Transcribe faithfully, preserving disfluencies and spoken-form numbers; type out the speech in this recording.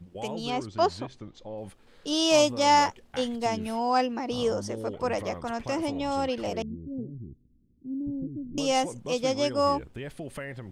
tenía esposo. Y ella engañó al marido, se fue por allá con otro señor y le era... días ella llegó